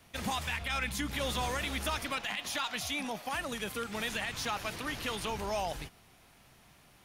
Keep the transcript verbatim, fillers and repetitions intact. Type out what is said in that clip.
Gonna pop back out and two kills already. We talked about the headshot machine. Well, finally the third one is a headshot, but three kills overall.